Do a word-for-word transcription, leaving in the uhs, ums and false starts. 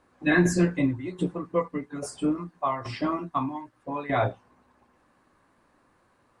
Dancers in beautiful purple costumes are shown among foliage.